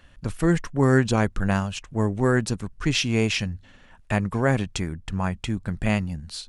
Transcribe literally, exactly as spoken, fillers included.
The first words I pronounced were words of appreciation and gratitude to my two companions.